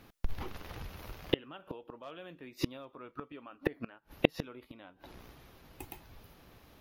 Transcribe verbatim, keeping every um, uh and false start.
El marco, probablemente diseñado por el propio Mantegna, es el original.